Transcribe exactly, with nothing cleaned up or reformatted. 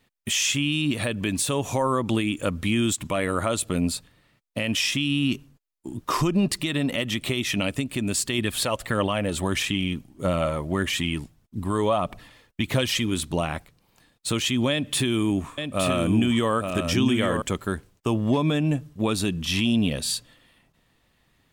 she had been so horribly abused by her husbands, and she couldn't get an education. I think in the state of South Carolina is where she uh, where she grew up because she was black. So she went to, went to uh, New York. Uh, the Juilliard took her. The woman was a genius.